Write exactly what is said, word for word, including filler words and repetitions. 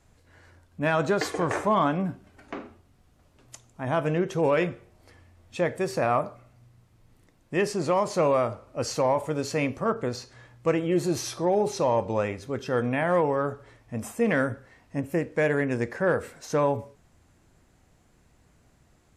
Now, just for fun, I have a new toy. Check this out. This is also a, a saw for the same purpose, but it uses scroll saw blades, which are narrower and thinner and fit better into the kerf. So